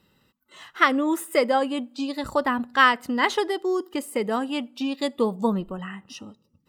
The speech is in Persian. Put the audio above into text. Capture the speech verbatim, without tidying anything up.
هنوز صدای جیغ خودم قطع نشده بود که صدای جیغ دومی بلند شد.